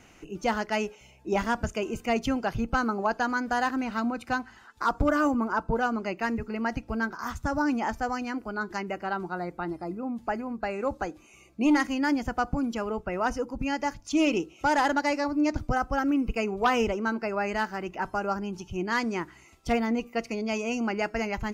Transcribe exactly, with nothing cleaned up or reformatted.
Ichaja kay yajapas kay iskay chunka hipaman watamantaraqmi hamuchkan apurawman apurawman kay cambio climático kunanqa astawanña astawanñam kunan cambiakaramun qalaypaña kay llumpa llumpa europay nina hinaña sapapuncha europay wasi ukupiñataq chiri para arma kay ñataq pura puramente kay wayra imam kay wayraqa rik aparuaqninchik hinaña chayna nik kachkaña enma llapaña